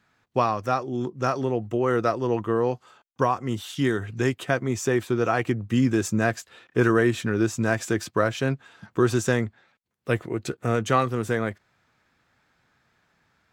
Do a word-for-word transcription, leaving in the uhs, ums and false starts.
wow, that that little boy or that little girl brought me here. They kept me safe so that I could be this next iteration or this next expression, versus saying, like what uh, Jonathan was saying, like,